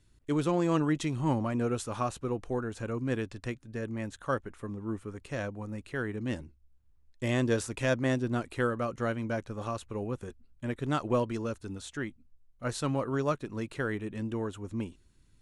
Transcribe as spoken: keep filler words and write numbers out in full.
It was only on reaching home I noticed the hospital porters had omitted to take the dead man's carpet from the roof of the cab when they carried him in. And as the cabman did not care about driving back to the hospital with it, and it could not well be left in the street, I somewhat reluctantly carried it indoors with me.